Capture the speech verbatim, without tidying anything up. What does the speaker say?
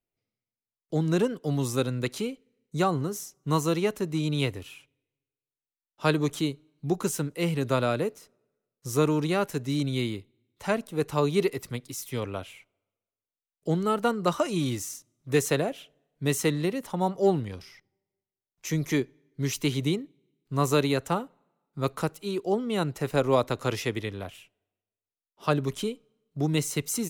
Onların omuzlarındaki yalnız nazariyat-ı diniyedir. Halbuki bu kısım ehli dalalet, zaruriyat-ı diniyeyi terk ve tağyir etmek istiyorlar. Onlardan daha iyiyiz deseler, meseleleri tamam olmuyor. Çünkü müştehidin nazariyata ve kat'i olmayan teferruata karışabilirler. Halbuki bu mezhepsiz